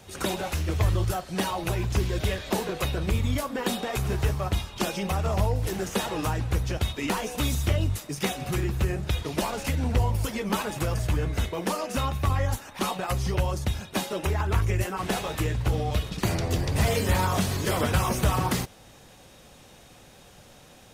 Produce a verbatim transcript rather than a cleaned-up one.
It's colder, you're bundled up now, wait till you get older. But the media men beg to differ, judging by the hole in the satellite picture. The ice we skate is getting pretty thin. The water's getting warm, so you might as well swim. My world's on fire, how about yours? That's the way I like it and I'll never get bored. Hey now, you're an all-star.